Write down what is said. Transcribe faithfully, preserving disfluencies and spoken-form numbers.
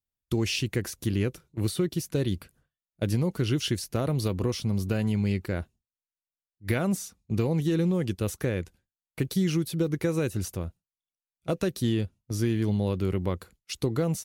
Тощий, как скелет, высокий старик, одиноко живший в старом заброшенном здании маяка. «Ганс? Да он еле ноги таскает. Какие же у тебя доказательства?» «А такие», — заявил молодой рыбак, — «что Ганс